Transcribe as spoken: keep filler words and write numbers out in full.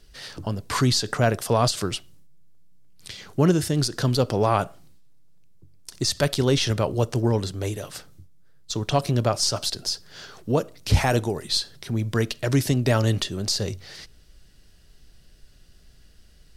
on the pre-Socratic philosophers. One of the things that comes up a lot is speculation about what the world is made of. So we're talking about substance. What categories can we break everything down into and say,